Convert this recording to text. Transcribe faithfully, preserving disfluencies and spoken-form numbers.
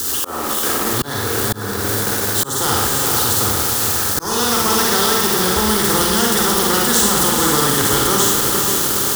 Σωστά, σωστά. Όλα να πάνε καλά και την επόμενη χρονιά και θα το κρατήσουμε αυτό που είπατε και φέτος.